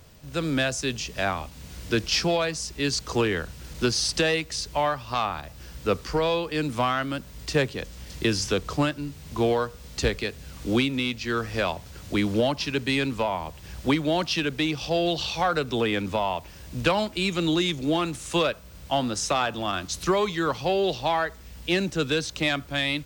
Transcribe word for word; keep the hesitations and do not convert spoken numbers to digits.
the message out. The choice is clear. The stakes are high. The pro-environment ticket is the Clinton-Gore ticket. We need your help. We want you to be involved. We want you to be wholeheartedly involved. Don't even leave one foot on the sidelines. Throw your whole heart into this campaign.